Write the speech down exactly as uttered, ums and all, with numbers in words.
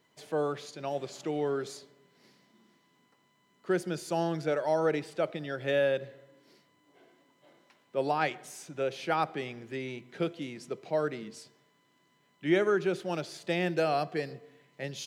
first in all the stores. Christmas songs that are already stuck in your head. The lights, the shopping, the cookies, the parties. Do you ever just want to stand up and, and